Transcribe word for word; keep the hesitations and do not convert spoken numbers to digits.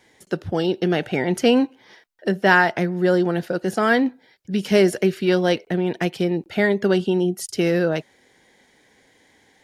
the point in my parenting that I really want to focus on, because I feel like, I mean, I can parent the way he needs to. I